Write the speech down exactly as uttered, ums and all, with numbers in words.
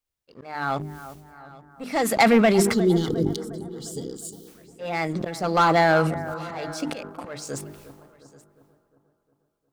now because everybody's coming out with these courses, and there's a lot of high ticket courses